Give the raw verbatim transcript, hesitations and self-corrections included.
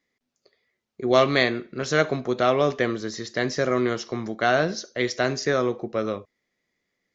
Igualment, no serà computable el temps d'assistència a reunions convocades a instància de l'ocupador.